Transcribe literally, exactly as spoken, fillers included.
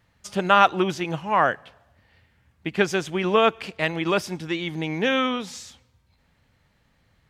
to not losing heart. Because as we look and we listen to the evening news,